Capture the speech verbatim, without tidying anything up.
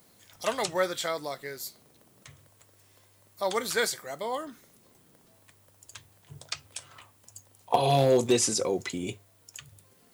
I don't know where the child lock is. Oh, what is this? A grabbo arm? Oh, this is O P.